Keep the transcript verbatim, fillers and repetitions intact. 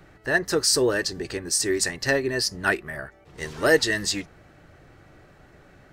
then took Soul Edge and became the series' antagonist, Nightmare. In Legends, you